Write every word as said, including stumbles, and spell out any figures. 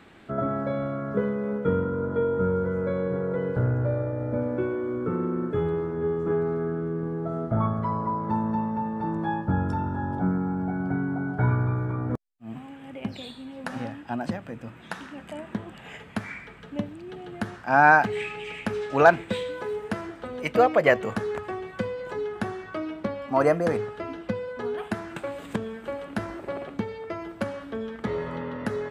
Anak siapa itu? Nggak tahu. Ah, Ulan. Itu apa jatuh? Mau diambilin? Boleh.